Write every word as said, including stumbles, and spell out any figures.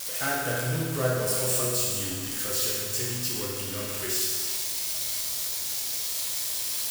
and that no bribe was offered to you because your integrity was beyond question.